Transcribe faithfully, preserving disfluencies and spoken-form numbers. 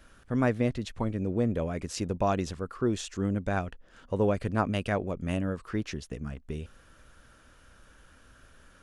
From my vantage point in the window, I could see the bodies of her crew strewn about, although I could not make out what manner of creatures they might be.